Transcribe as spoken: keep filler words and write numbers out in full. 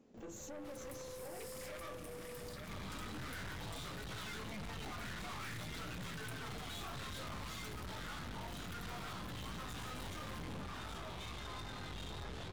The service is so